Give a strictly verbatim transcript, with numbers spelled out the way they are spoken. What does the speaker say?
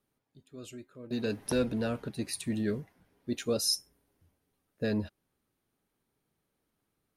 It was recorded at Dub Narcotic Studio, which was then